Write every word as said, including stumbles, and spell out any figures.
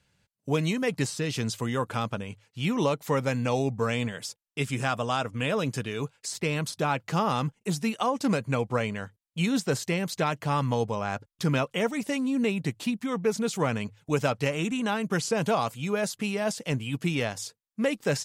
When you make decisions for your company, you look for the no-brainers. If you have a lot of mailing to do, Stamps dot com is the ultimate no-brainer. Use the Stamps dot com mobile app to mail everything you need to keep your business running with up to eighty-nine percent off U S P S and U P S. Make the